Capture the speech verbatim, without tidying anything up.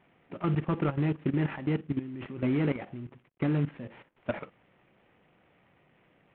تقضي فترة هناك في المنحة ديت م- مش قليلة، يعني انت بتتكلم في في ح-